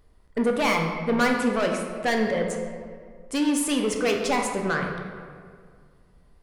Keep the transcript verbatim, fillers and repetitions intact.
And again the mighty voice thundered, "Do you see this great chest of mine?"